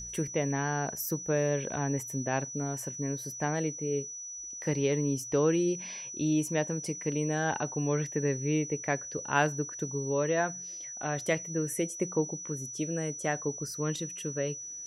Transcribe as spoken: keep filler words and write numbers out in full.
чухте една супер а, нестандартна, сравнено с останалите кариерни истории и смятам, че Калина, ако можехте да видите както аз, докато говоря, а, щяхте да усетите колко позитивна е тя, колко слънчев човек.